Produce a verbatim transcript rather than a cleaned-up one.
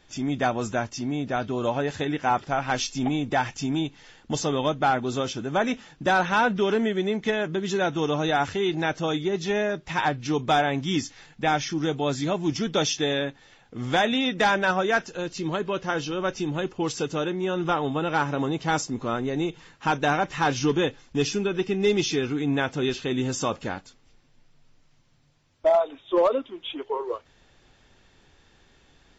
تیمی، دوازده تیمی، در دوره‌های خیلی قبل‌تر هشت تیمی، ده تیمی مسابقات برگزار شده، ولی در هر دوره می‌بینیم که به ویژه در دوره‌های اخیر نتایج تعجب برانگیز در شروع بازی‌ها وجود داشته، ولی در نهایت تیم‌های با تجربه و تیم‌های پرستاره میان و عنوان قهرمانی کسب می‌کنن. یعنی حداقل تجربه نشون داده که نمیشه روی این نتایج خیلی حساب کرد. بله، سوالتون چیه قربان؟